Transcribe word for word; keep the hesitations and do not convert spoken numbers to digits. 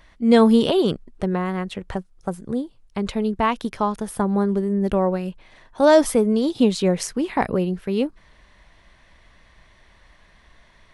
"No, he ain't," the man answered pleasantly, and turning back, he called to someone within the doorway. "Hello, Sydney, here's your sweetheart waiting for you."